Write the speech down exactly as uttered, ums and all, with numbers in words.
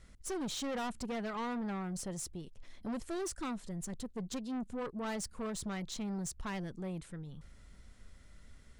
So we sheered off together, arm in arm, so to speak, and with fullest confidence I took the jigging thwartwise course my chainless pilot laid for me.